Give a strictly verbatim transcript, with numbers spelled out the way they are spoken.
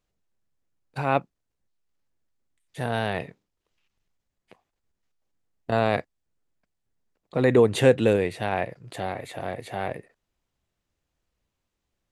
ครับใช่ใช่ก็เลยโดนเชิดเลยใช่ใช่ใช่ใช่